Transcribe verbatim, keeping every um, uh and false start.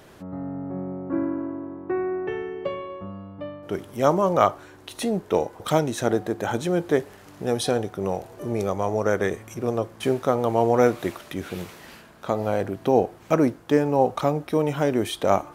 山がきちんと管理されてて初めて南三陸の海が守られ、いろんな循環が守られていくっていうふうに考えると、ある一定の環境に配慮した